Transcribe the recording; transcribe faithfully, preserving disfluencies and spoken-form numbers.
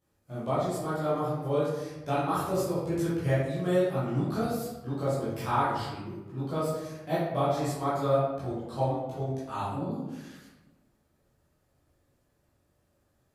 Budgies-Makler machen wollt, dann macht das doch bitte per E-Mail an Lukas, Lukas mit K geschrieben, Lukas at budgiesmakler punkt com punkt a u.